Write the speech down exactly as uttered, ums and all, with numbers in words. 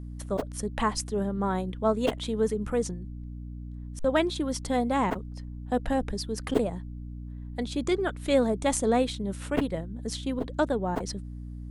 thoughts had passed through her mind while yet she was in prison. So when she was turned out, her purpose was clear, and she did not feel her desolation of freedom as she would otherwise have